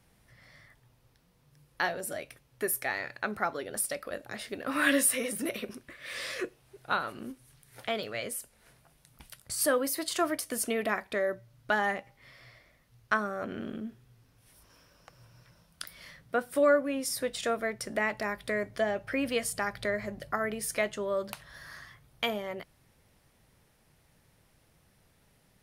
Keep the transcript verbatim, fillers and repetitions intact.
I was like, this guy I'm probably gonna stick with. I should know how to say his name. um, anyways, so we switched over to this new doctor, but, um, before we switched over to that doctor, the previous doctor had already scheduled an